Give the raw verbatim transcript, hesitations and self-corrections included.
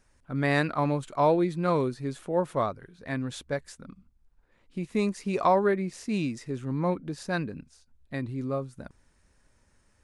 A man almost always knows his forefathers and respects them. He thinks he already sees his remote descendants, and he loves them.